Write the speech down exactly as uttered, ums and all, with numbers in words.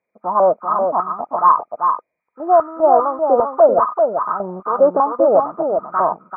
时候常常得到得到，只有你有用这个会呀会呀，你多多关注我们的频道。